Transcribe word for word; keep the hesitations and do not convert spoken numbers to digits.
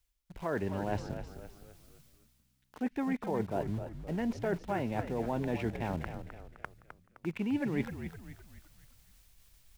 part in a lesson. Click the record button and then start playing after a one measure counting. You can even record